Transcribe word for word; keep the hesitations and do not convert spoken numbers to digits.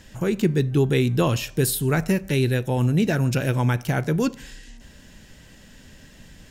هایی که به دبی داشت به صورت غیرقانونی در اونجا اقامت کرده بود.